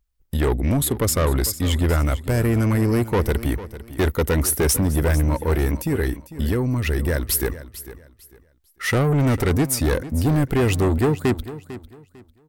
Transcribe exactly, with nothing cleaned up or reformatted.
jog mūsų pasaulis išgyvena pereinamąjį laikotarpį ir kad ankstesni gyvenimo orientyrai jau mažai gelbsti. Šaulino tradicija gimė prieš daugiau kaip